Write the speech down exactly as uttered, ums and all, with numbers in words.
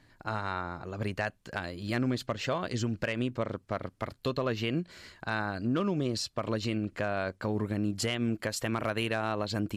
Uh, la veritat, uh, ja només per això és un premi per, per, per tota la gent, uh, no només per la gent que, que organitzem, que estem a darrere, les entitats,